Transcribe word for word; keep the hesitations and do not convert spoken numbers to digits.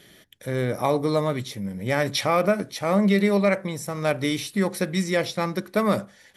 e, algılama biçimi mi? Yani çağda çağın gereği olarak mı insanlar değişti yoksa biz yaşlandık da mı